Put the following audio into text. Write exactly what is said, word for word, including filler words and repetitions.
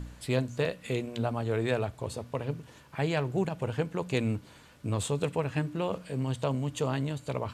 conscientes en la mayoría de las cosas. Por ejemplo, hay algunas, por ejemplo, que nosotros, por ejemplo, hemos estado muchos años trabajando